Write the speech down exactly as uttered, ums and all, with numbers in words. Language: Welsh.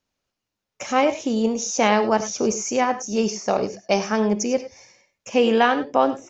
Caerhun, Llew, Arllwysiad, Ieithoedd, Ehangdir, Ceilan, Bont